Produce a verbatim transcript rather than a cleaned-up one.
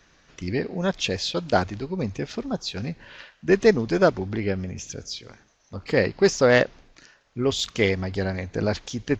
un accesso a dati, documenti e informazioni detenute da pubbliche amministrazioni. Ok? Questo è lo schema, chiaramente, l'architettura